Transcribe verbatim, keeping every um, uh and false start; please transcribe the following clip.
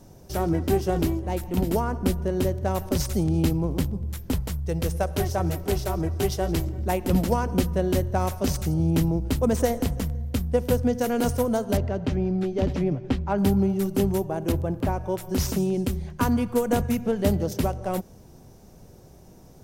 Pressure me, pressure me, like them want me to let off a steam. Then just a pressure me, pressure me, pressure me, like them want me to let off a steam. What me say? The first me turn on a stone as like a dream, me a dream. I know me use the robot up and cock up the scene. And the crowd of people them just rock and